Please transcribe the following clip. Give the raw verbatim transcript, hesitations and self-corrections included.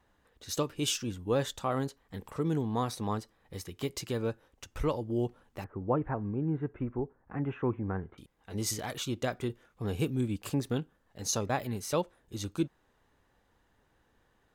to stop history's worst tyrants and criminal masterminds as they get together to plot a war that could wipe out millions of people and destroy humanity. And this is actually adapted from the hit movie Kingsman, and so that in itself is a good